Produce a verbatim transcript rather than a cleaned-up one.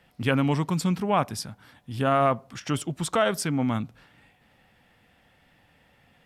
Я не можу концентруватися. Я щось упускаю в цей момент.